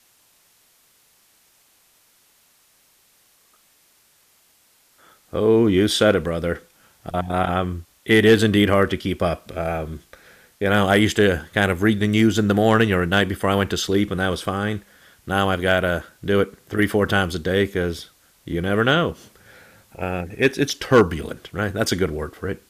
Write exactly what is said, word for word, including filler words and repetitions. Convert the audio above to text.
Oh, you said it, brother. Um, it is indeed hard to keep up. Um, you know, I used to kind of read the news in the morning or at night before I went to sleep, and that was fine. Now I've got to do it three, four times a day because you never know. Uh, it's it's turbulent, right? That's a good word for it.